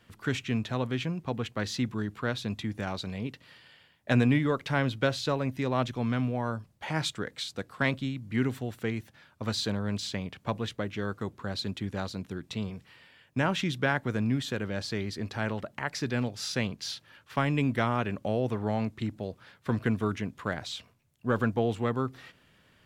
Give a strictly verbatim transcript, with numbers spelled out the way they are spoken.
of Christian Television, published by Seabury Press in two thousand eight, and the New York Times best-selling theological memoir, Pastrix, The Cranky, Beautiful Faith of a Sinner and Saint, published by Jericho Press in two thousand thirteen. Now she's back with a new set of essays entitled Accidental Saints, Finding God in All the Wrong People, from Convergent Press. Reverend Bolles-Weber,